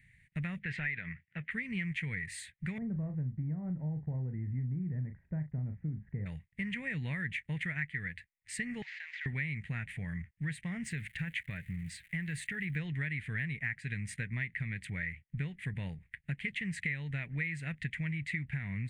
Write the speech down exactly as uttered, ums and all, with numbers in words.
About this item, a premium choice, going above and beyond all qualities you need and expect on a food scale. Enjoy a large, ultra-accurate, single-sensor weighing platform, responsive touch buttons, and a sturdy build ready for any accidents that might come its way. Built for bulk. A kitchen scale that weighs up to twenty-two pounds